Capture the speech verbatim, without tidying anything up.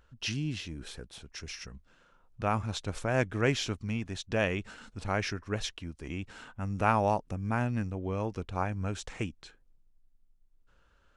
Jesu, said Sir Tristram, thou hast a fair grace of me this day, that I should rescue thee, and thou art the man in the world that I most hate.